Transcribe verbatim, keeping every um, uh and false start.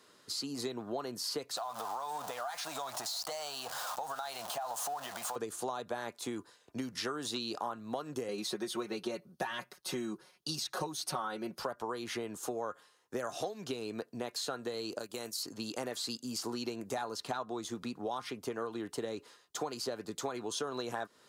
Season one and six on the road. They are actually going to stay overnight in California before they fly back to New Jersey on Monday. So this way they get back to East Coast time in preparation for their home game next Sunday against the N F C East leading Dallas Cowboys, who beat Washington earlier today, twenty-seven to twenty. We'll certainly have